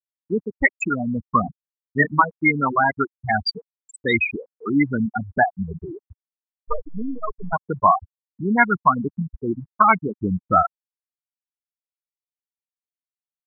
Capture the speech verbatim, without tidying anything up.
with a picture on the front. It might be an elaborate castle, spaceship, or even a Batmobile. But when you open up the box, you never find a completed project inside.